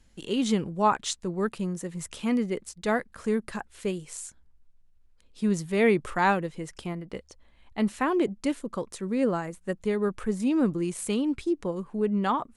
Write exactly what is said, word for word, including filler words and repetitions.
The agent watched the workings of his candidate's dark, clear-cut face. He was very proud of his candidate, and found it difficult to realize that there were presumably sane people who would not